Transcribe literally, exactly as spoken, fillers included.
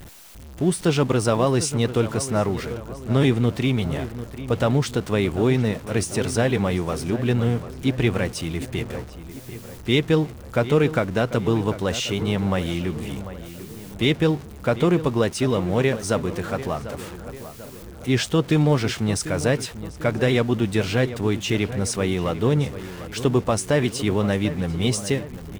Пустошь образовалась не только снаружи, но и внутри меня, потому что твои воины растерзали мою возлюбленную и превратили в пепел. Пепел, который когда-то был воплощением моей любви. Пепел, который поглотило море забытых атлантов. И что ты можешь мне сказать, когда я буду держать твой череп на своей ладони, чтобы поставить его на видном месте